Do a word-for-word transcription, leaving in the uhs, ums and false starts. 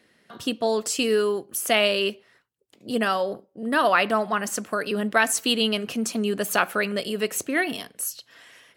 people to say, you know, no, I don't want to support you in breastfeeding and continue the suffering that you've experienced.